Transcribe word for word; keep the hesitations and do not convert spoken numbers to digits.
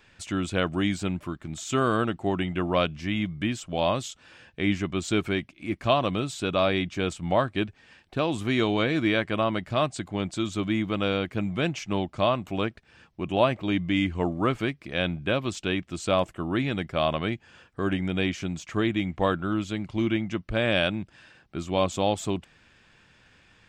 Investors have reason for concern, according to Rajiv Biswas, Asia-Pacific economist at I H S Markit, tells V O A the economic consequences of even a conventional conflict would likely be horrific and devastate the South Korean economy, hurting the nation's trading partners, including Japan. Biswas also